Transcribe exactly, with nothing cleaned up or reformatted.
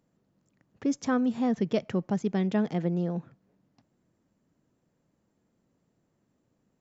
please tell me how to get to Pasir Panjang Avenue